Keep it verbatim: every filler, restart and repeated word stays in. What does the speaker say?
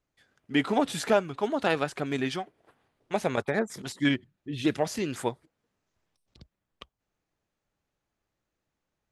Mais comment tu scammes? Comment t'arrives à scammer les gens? Moi, ça m'intéresse parce que j'y ai pensé une fois.